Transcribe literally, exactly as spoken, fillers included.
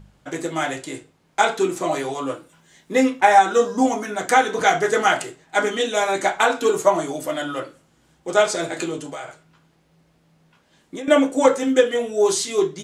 bete maleke altol fa yo wolon ning aya lo lungo min na kali buka bete make abe min la ka altol fa yo fanal lon o tal sal hakilo tuba ni nam ko timbe min wosi o